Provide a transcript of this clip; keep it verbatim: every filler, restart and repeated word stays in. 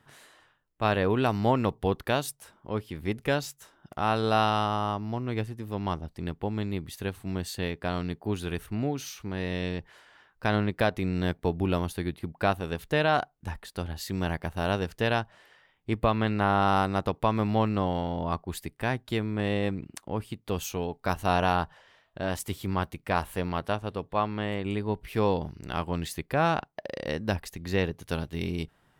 παρεούλα, μόνο podcast, όχι vidcast, αλλά μόνο για αυτή τη βδομάδα. Την επόμενη επιστρέφουμε σε κανονικούς ρυθμούς, με κανονικά την εκπομπούλα μας στο YouTube κάθε Δευτέρα. Εντάξει, τώρα σήμερα καθαρά Δευτέρα. Είπαμε να, να το πάμε μόνο ακουστικά και με όχι τόσο καθαρά ε, στοιχηματικά θέματα. Θα το πάμε λίγο πιο αγωνιστικά. Ε, εντάξει, την ξέρετε τώρα τη,